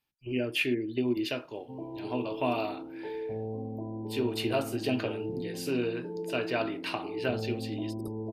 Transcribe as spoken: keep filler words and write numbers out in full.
要去遛一下狗，然后的话就其他时间可能也是在家里躺一下休息一下。